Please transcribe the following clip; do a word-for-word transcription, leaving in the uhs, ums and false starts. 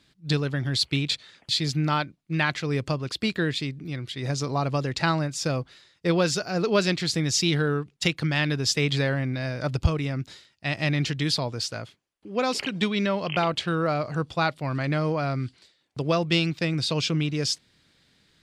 delivering her speech. She's not naturally a public speaker. She, you know, she has a lot of other talents. So it was uh, it was interesting to see her take command of the stage there and uh, of the podium and, and introduce all this stuff. What else could, do we know about her uh, her platform? I know um, the well-being thing, the social media.